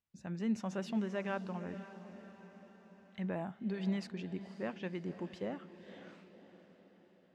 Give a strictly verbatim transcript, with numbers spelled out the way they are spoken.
Ça me faisait une sensation désagréable dans l'œil. Et ben, devinez ce que j'ai découvert, j'avais des paupières